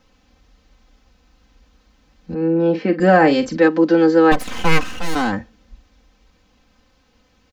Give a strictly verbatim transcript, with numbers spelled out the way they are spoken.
Нифига, я тебя буду называть Ха-Ха.